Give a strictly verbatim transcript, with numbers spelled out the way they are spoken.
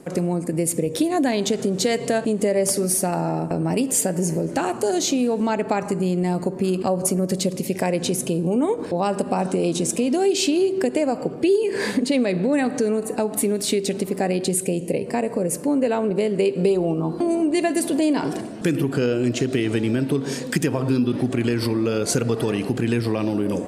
Foarte mult despre China, dar încet, încet interesul s-a mărit, s-a dezvoltat și o mare parte din copii au obținut certificare C S K unu, o altă parte C S K doi și câteva copii, cei mai buni, au obținut, au obținut și certificare C S K trei, care corespunde la un nivel de B unu, un nivel destul de înalt. Pentru că începe evenimentul, câteva gânduri cu prilejul sărbătorii, cu prilejul anului nou.